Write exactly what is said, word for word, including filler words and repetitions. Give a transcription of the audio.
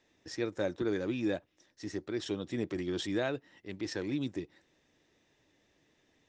cierta altura de la vida, si ese preso no tiene peligrosidad, empieza el límite.